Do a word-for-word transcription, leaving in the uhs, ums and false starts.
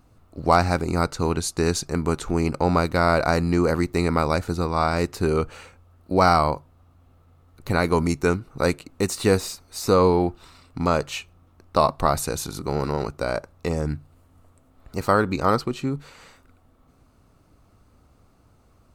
why haven't y'all told us this? In between, oh my God, I knew everything in my life is a lie, to, wow, can I go meet them? Like, it's just so much thought processes going on with that. And if I were to be honest with you,